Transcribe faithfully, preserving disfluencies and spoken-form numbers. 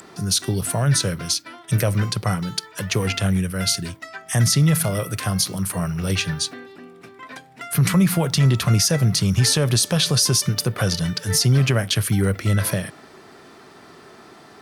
in the School of Foreign Service and Government Department at Georgetown University, and Senior Fellow at the Council on Foreign Relations. From twenty fourteen to twenty seventeen, he served as Special Assistant to the President and Senior Director for European Affairs.